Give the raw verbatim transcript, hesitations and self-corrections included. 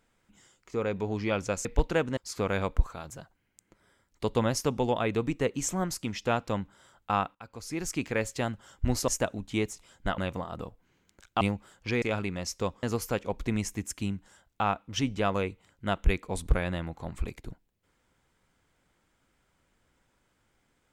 ktoré bohužiaľ zase je potrebné, z ktorého pochádza. Toto mesto bolo aj dobité islamským štátom a ako sírsky kresťan musel sa utiecť na vládou. A že siahli mesto, zostať optimistickým a žiť ďalej napriek ozbrojenému konfliktu.